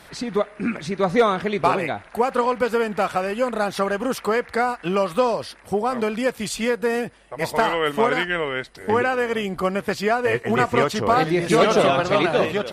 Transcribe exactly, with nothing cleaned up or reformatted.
Situa- situación, Angelito, vale. Venga. Cuatro golpes de ventaja de Jon Ram sobre Bruce Koepka, los dos jugando el diecisiete. Está fuera, que lo de este. fuera de green con necesidad de el, el una approach y pad. El dieciocho, perdón, el dieciocho.